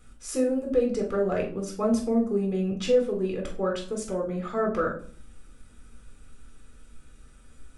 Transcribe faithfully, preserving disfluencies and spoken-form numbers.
Soon the Big Dipper light was once more gleaming cheerfully athwart the stormy harbor.